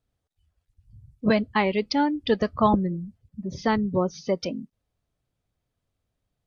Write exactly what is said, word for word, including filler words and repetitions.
When I returned to the common, the sun was setting.